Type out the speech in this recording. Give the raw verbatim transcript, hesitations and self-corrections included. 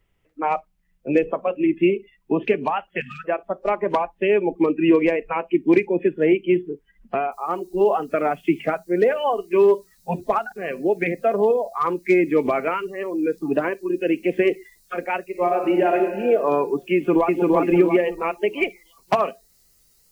ने शपथ ली थी, उसके बाद से दो हज़ार सत्रह के बाद से मुख्यमंत्री योगी आदित्यनाथ की पूरी कोशिश रही कि इस आम को अंतर्राष्ट्रीय ख्याति मिले और जो उत्पादन है वो बेहतर हो। आम के जो बागान है उनमें सुविधाएं पूरी तरीके से सरकार के द्वारा दी जा रही थी और उसकी शुरुआत मुख्यमंत्री योगी आदित्यनाथ ने की और